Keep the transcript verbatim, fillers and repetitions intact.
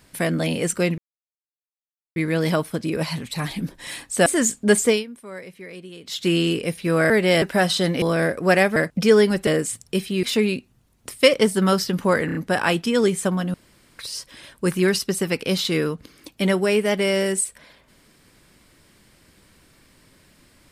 friendly is going to be really helpful to you ahead of time. So this is the same for if you're A D H D, if you're depression, or whatever dealing with this. If you sure you fit is the most important, but ideally someone who works with your specific issue in a way that is